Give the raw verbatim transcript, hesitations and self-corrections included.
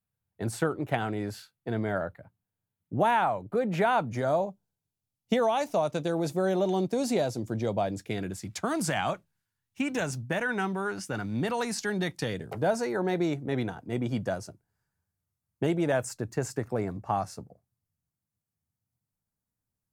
in certain counties in America. Wow, good job, Joe. Here I thought that there was very little enthusiasm for Joe Biden's candidacy. Turns out he does better numbers than a Middle Eastern dictator. Does he? Or maybe, maybe not. Maybe he doesn't. Maybe that's statistically impossible.